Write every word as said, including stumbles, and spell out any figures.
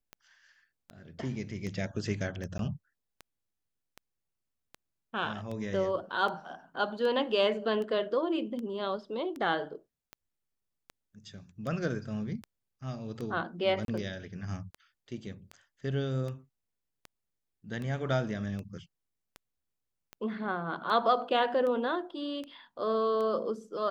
अरे ठीक है ठीक है, चाकू से ही काट लेता हूँ। हाँ, हाँ हो गया तो ये। अब अब जो है ना, गैस बंद कर दो और ये धनिया उसमें डाल दो। अच्छा, बंद कर देता हूँ अभी। हाँ वो तो हाँ, गैस बन गया बंद। है, लेकिन हाँ ठीक है। फिर अ, धनिया को डाल दिया मैंने ऊपर। हाँ, अब अब क्या करो ना कि अ, उस